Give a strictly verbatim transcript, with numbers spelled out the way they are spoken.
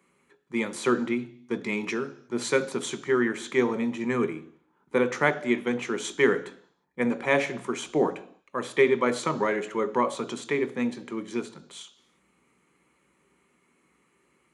The uncertainty, the danger, the sense of superior skill and ingenuity that attract the adventurous spirit, and the passion for sport are stated by some writers to have brought such a state of things into existence.